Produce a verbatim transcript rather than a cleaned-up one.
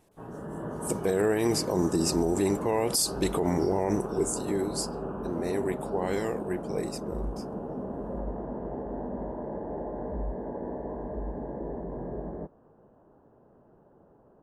The bearings on these moving parts become worn with use and may require replacement.